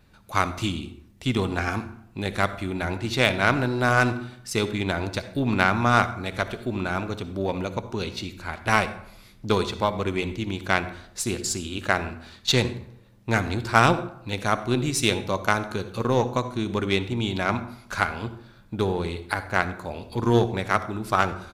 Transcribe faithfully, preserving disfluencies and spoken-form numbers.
ความถี่ที่โดนน้ำนะครับผิวหนังที่แช่น้ำนานๆเซลล์ผิวหนังจะอุ้มน้ำมากนะครับจะอุ้มน้ำก็จะบวมแล้วก็เปื่อยฉีกขาดได้โดยเฉพาะบริเวณที่มีการเสียดสีกันเช่นง่ามนิ้วเท้านะครับพื้นที่เสี่ยงต่อการเกิดโรคก็คือบริเวณที่มีน้ำขังโดยอาการของโรคนะครับคุณผู้ฟัง